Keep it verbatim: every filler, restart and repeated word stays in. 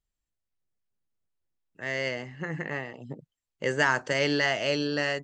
Eh, esatto, è il, è il